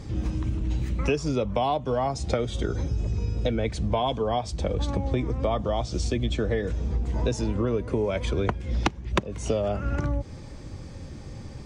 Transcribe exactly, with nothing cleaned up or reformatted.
This is a Bob Ross toaster. It makes Bob Ross toast, complete with Bob Ross's signature hair. This is really cool, actually. It's uh